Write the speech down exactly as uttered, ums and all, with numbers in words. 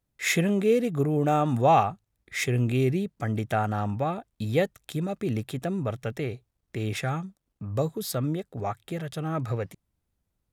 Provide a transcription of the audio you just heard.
शृङ्गेरिगुरूणां वा शृङ्गेरीपण्डितानां वा यत् किमपि लिखितं वर्तते तेषां बहु सम्यक् वाक्यरचना भवति